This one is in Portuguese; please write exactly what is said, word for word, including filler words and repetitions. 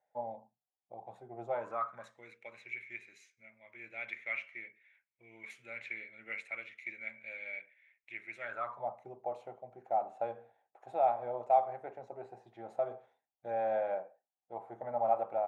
Bom, eu consigo visualizar como as coisas podem ser difíceis, né? Uma habilidade que eu acho que o estudante universitário adquire, né? É de visualizar como aquilo pode ser complicado, sabe? Porque, sei lá, eu tava refletindo sobre isso esse dia, sabe? É, eu fui com a minha namorada pra